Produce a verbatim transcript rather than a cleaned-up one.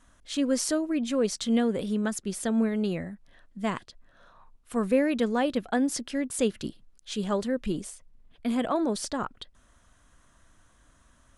She was so rejoiced to know that he must be somewhere near, that, for very delight of unsecured safety, she held her peace, and had almost stopped.